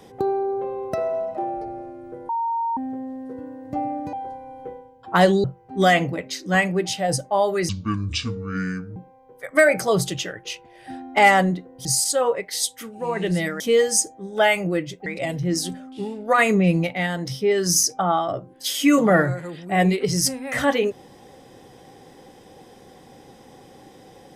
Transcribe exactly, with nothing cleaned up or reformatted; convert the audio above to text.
I love language. Language has always been to me very close to church. And he's so extraordinary. His language and his rhyming and his uh, humor and his cutting.